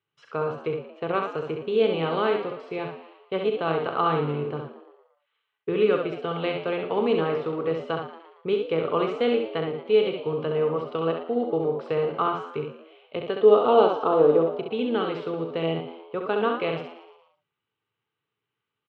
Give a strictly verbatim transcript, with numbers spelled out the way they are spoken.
Skaasti se rassasi pieniä laitoksia ja hitaita aineita. Yliopiston lehtorin ominaisuudessa Mikkel oli selittänyt tiedekuntaneuvostolle uupumukseen asti, että tuo alasajo johti pinnallisuuteen, joka nakersi